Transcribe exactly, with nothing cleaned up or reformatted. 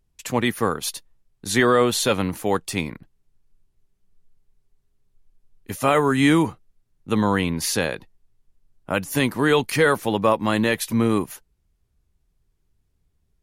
twenty-first, oh seven fourteen. If I were you, the Marine said, I'd think real careful about my next move.